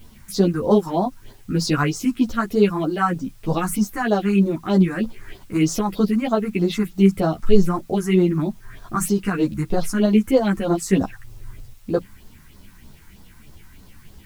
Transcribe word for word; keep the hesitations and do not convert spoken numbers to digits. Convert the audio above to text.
de Oran. M. Raisi quittera Téhéran lundi pour assister à la réunion annuelle et s'entretenir avec les chefs d'État présents aux événements, ainsi qu'avec des personnalités internationales. Le